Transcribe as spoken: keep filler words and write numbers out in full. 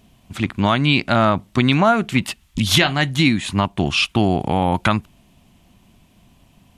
конфликт, но они э, понимают, ведь я надеюсь на то, что э, конфликт